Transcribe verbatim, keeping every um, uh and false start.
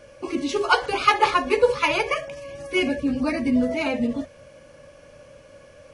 ممكن تشوف اكتر حد حبيته في حياتك سابك لمجرد انه تعب من كتر